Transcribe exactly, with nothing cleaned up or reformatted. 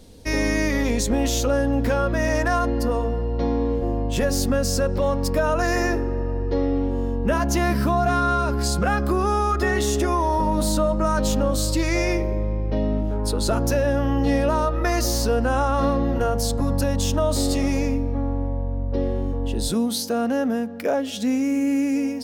S myšlenkami na to, že jsme se potkali na těch horách smraku dešťů s oblačností, co zatemnila mysl nám nad skutečností, že zůstaneme každý